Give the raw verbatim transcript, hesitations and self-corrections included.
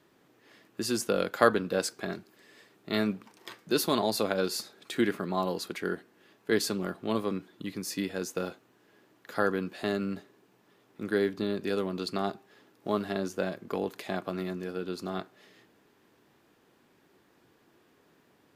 This is the Carbon Desk Pen, and this one also has two different models which are very similar. One of them you can see has the Carbon pen engraved in it, the other one does not. One has that gold cap on the end, the other does not.